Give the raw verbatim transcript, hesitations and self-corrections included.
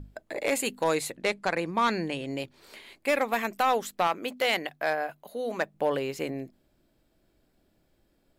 esikoisdekkari Manniin, niin kerro vähän taustaa, miten ö, huumepoliisin